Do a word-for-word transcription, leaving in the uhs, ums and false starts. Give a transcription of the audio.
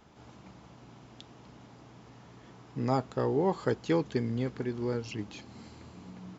на кого хотел ты мне предложить